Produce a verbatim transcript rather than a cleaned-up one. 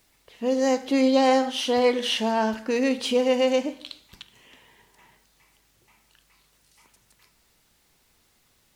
Que faisais-tu hier chez le charcutier?